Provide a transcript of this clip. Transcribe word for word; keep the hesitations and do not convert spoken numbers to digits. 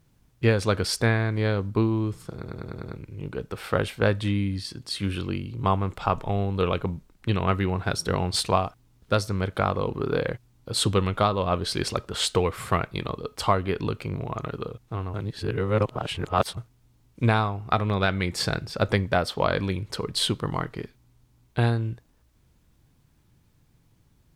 Yeah, it's like a stand, yeah, a booth, and you get the fresh veggies. It's usually mom and pop owned. They're like a, you know, everyone has their own slot. That's the mercado over there. A supermercado, obviously, it's like the storefront, you know, the Target looking one, or the, I don't know. Now, I don't know, that made sense. I think that's why I lean towards supermarket. And